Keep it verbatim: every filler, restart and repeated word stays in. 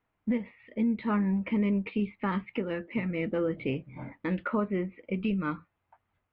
This, in turn, can increase vascular permeability and causes edema.